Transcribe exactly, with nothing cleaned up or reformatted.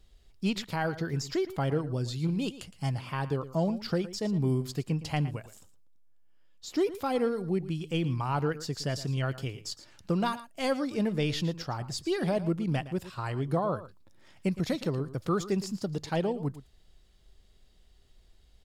Each character in Street Fighter was unique and had their own traits and moves to contend with. Street Fighter would be a moderate success in the arcades, though not every innovation it tried to spearhead would be met with high regard. In particular, the first instance of the title would